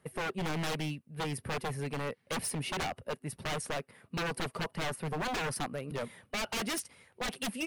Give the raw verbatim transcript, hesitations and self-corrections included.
thought, you know, maybe these protesters are going to F some shit up at this place, like Molotov cocktails through the window or something. Yep. But I just, like, if you